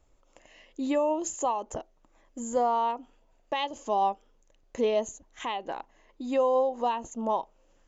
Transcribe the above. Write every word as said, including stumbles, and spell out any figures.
You thought the beautiful place had you once more.